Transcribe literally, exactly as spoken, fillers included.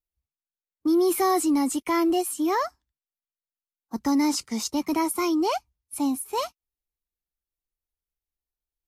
耳掃除の時間ですよ。おとなしくしてくださいね、先生。